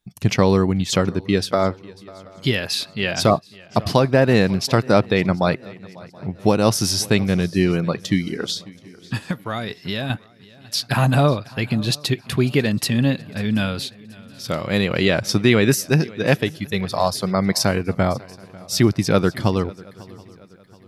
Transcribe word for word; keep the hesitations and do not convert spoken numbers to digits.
controller when you started the P S five? Yes, yeah. So I plug that in and start the update, and I'm like, what else is this thing going to do in like two years? Right, yeah. It's, I know. They can just t tweak it and tune it. Who knows? So anyway, yeah. So anyway, this the, the F A Q thing was awesome. I'm excited about see what these other color